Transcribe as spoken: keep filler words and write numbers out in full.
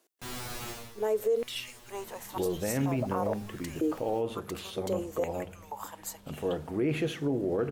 will then be known to be the cause of the Son of God, and for a gracious reward